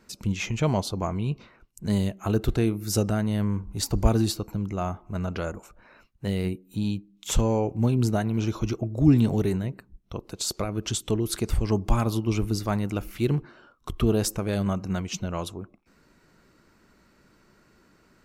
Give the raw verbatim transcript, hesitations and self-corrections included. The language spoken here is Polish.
z pięćdziesięcioma osobami, ale tutaj zadaniem jest to bardzo istotnym dla menadżerów. I co moim zdaniem, jeżeli chodzi ogólnie o rynek, to te sprawy czysto ludzkie tworzą bardzo duże wyzwanie dla firm, które stawiają na dynamiczny rozwój.